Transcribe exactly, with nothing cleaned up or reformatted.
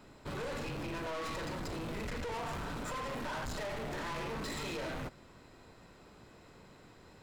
Wirklich wieder Neustadt in Hückendorf vor den Bahnsteigen drei und vier.